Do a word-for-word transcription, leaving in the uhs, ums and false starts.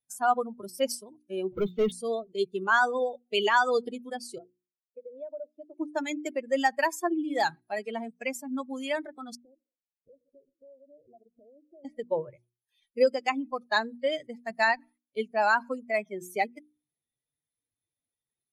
pasaba por un proceso, eh, un proceso de quemado, pelado o trituración, que tenía por objeto justamente perder la trazabilidad para que las empresas no pudieran reconocer este cobre, la procedencia de este cobre. Creo que acá es importante destacar el trabajo interagencial que